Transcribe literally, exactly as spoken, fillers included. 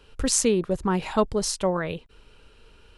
proceed with my hopeless story.